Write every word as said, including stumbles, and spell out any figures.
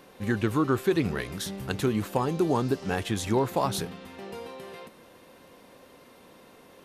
your diverter fitting rings until you find the one that matches your faucet.